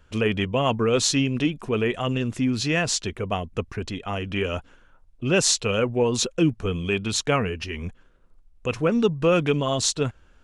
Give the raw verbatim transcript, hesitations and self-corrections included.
Lady Barbara seemed equally unenthusiastic about the pretty idea. Leicester was openly discouraging. But when the burgomaster